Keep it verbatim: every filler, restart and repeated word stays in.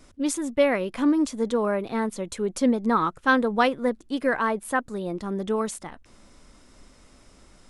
Missus Barry, coming to the door in answer to a timid knock, found a white-lipped, eager-eyed suppliant on the doorstep.